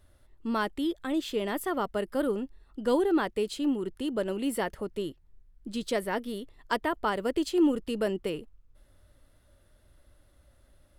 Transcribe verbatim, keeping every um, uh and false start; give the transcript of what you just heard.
माती आणि शेणाचा वापर करून गौर मातेची मूर्ती बनवली जात होती, जिच्या जागी आता पार्वतीची मूर्ती बनते.